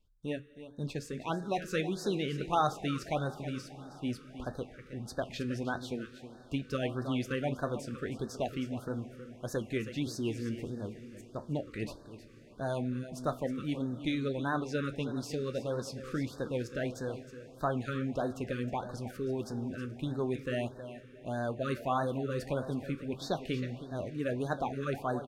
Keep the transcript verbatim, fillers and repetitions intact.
Yeah, interesting. And like I say, we've seen it in the past. These kind of these these packet inspections and actual deep dive reviews. They've uncovered some pretty good stuff, even from I say good, juicy as in you know not not good um, stuff from even Google and Amazon. I think we saw that there was some proof that there was data, phone home data going backwards and forwards, and, and Google with their uh, Wi-Fi and all those kind of things. People were checking. Uh, you know, we had that Wi-Fi